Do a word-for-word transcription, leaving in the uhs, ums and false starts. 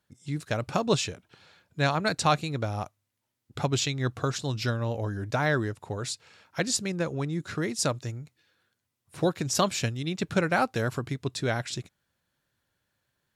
you've got to publish it. Now, I'm not talking about publishing your personal journal or your diary, of course. I just mean that when you create something for consumption, you need to put it out there for people to actually